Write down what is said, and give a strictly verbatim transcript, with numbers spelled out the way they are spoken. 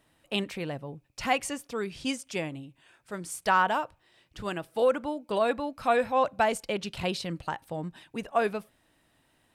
Entry Level takes us through his journey from startup to an affordable global cohort-based education platform with over